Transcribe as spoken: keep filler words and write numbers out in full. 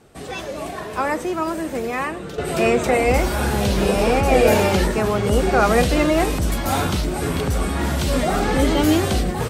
Ahora sí, vamos a enseñar. Ese es. Muy bien, qué bonito. A ver el tuyo, Miguel.